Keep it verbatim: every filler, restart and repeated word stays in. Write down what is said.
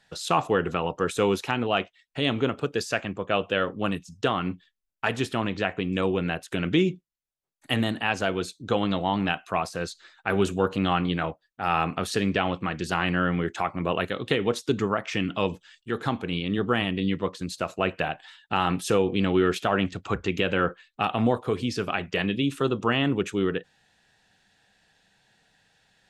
a software developer. So it was kind of like, hey, I'm going to put this second book out there when it's done. I just don't exactly know when that's going to be. And then as I was going along that process, I was working on, you know, um, I was sitting down with my designer and we were talking about like, okay, what's the direction of your company and your brand and your books and stuff like that. Um, so, you know, we were starting to put together uh, a more cohesive identity for the brand, which we would